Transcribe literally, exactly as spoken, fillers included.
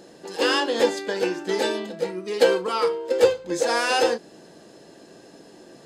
Outer space, then you get a rock beside